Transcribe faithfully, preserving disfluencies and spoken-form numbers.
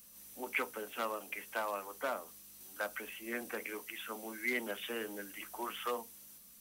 muchos pensaban que estaba agotado. La presidenta creo que hizo muy bien ayer en el discurso